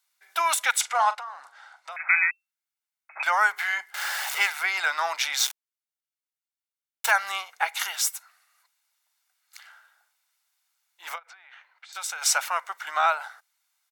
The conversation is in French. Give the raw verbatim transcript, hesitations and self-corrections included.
tout ce que tu peux entendre. Dans... Il a un but, élever le nom de Jésus. T'amener à Christ. Il va dire, puis ça, ça, ça fait un peu plus mal.